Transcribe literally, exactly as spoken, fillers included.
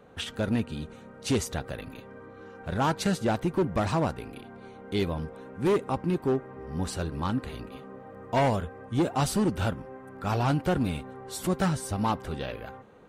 करने की चेष्टा करेंगे, राक्षस जाति को बढ़ावा देंगे एवं वे अपने को मुसलमान कहेंगे और ये असुर धर्म कालांतर में स्वतः समाप्त हो जाएगा।